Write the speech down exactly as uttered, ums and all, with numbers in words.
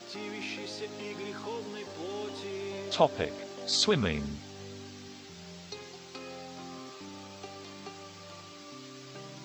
Topic: Swimming.